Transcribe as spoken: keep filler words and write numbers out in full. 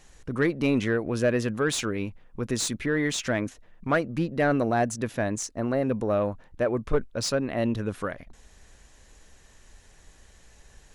The great danger was that his adversary, with his superior strength, might beat down the lad's defense and land a blow that would put a sudden end to the fray.